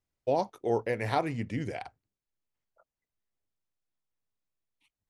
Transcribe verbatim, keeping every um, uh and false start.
walk or and how do you do that?